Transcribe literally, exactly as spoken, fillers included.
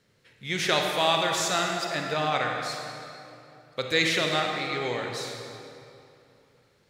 You shall father sons and daughters, but they shall not be yours.